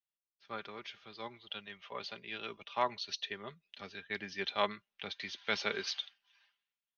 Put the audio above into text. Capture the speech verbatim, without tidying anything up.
Zwei deutsche Versorgungsunternehmen veräußern ihre Übertragungssysteme, da sie realisiert haben, dass dies besser ist.